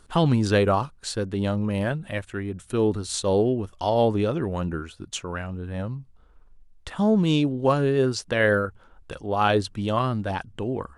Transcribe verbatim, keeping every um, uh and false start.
"Tell me, Zadok," said the young man, after he had filled his soul with all the other wonders that surrounded him, "tell me what is there that lies beyond that door?"